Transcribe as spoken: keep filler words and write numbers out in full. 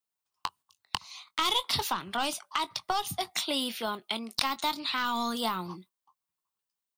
Ar y cyfan roedd adborth y cleifion yn gadarnhaol iawn.